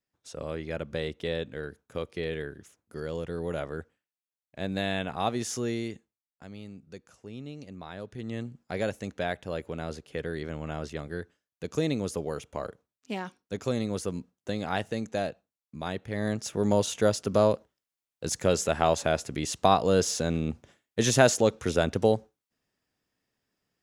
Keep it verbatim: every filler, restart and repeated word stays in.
So you got to bake it or cook it or grill it or whatever. And then obviously, I mean, the cleaning, in my opinion, I got to think back to like when I was a kid or even when I was younger. The cleaning was the worst part. Yeah. The cleaning was the thing I think that my parents were most stressed about. It's because the house has to be spotless and it just has to look presentable.